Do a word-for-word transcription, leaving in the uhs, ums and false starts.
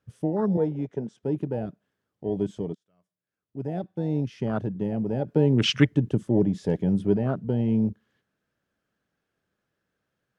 a forum where you can speak about all this sort of stuff without being shouted down, without being restricted to forty seconds, without being